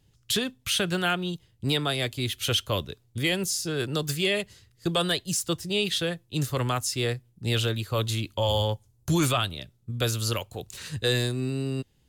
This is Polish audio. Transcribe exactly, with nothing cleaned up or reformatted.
czy przed nami nie ma jakiejś przeszkody. Więc no dwie chyba najistotniejsze informacje, jeżeli chodzi o pływanie bez wzroku. Ym...